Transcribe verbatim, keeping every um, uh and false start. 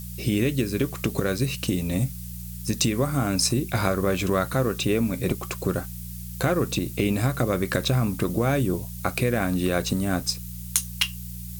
hiregye zirikutukura zihikaine zitirwa hansi aha rubaju rwa karoti emwe erikutukura. Karoti eineho akababi kakye aha mutwe gwayo ak'erangi ya kinyatsi.